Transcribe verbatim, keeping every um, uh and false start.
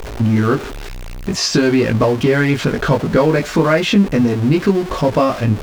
in Europe. It's Serbia and Bulgaria for the copper-gold exploration, and then nickel, copper and